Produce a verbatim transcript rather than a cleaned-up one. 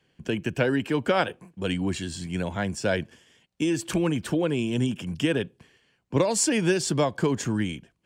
think that Tyreek Hill caught it, but he wishes, you know, hindsight is twenty twenty and he can get it. But I'll say this about Coach Reed.